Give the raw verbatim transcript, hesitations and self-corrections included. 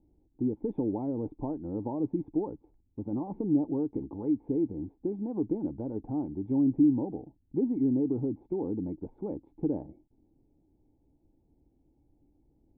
the official wireless partner of Odyssey Sports. With an awesome network and great savings, there's never been a better time to join T-Mobile. Visit your neighborhood store to make the switch today.